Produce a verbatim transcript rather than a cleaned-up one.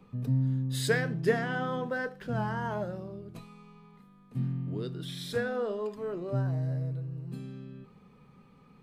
sent down that cloud with a silver lining.